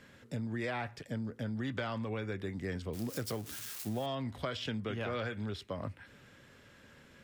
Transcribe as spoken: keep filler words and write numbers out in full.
and react and and rebound the way they did in Gainesville? It's a long question, but yeah. Go ahead and respond.